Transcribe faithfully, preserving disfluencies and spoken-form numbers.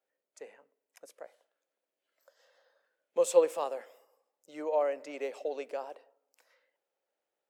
to him. Let's pray. Most Holy Father, you are indeed a holy God.